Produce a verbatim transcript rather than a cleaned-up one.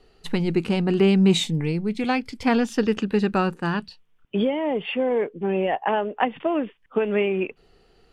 when you became a lay missionary. Would you like to tell us a little bit about that? Yeah, sure, Maria. Um, I suppose when we